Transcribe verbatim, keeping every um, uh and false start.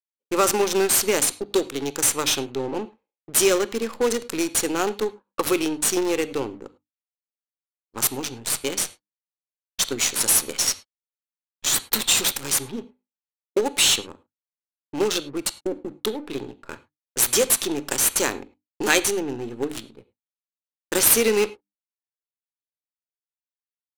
и возможную связь утопленника с вашим домом, дело переходит к лейтенанту Валентине Редондо. Возможную связь? Что еще за связь? Что, черт возьми, общего может быть у утопленника с детскими костями, найденными на его вилле? Растерянный